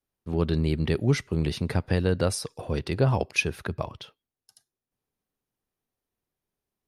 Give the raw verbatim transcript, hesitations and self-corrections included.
wurde neben der ursprünglichen Kapelle das heutige Hauptschiff gebaut.